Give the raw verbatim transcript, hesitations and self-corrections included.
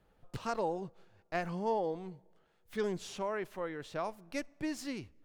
puddle at home feeling sorry for yourself. Get busy.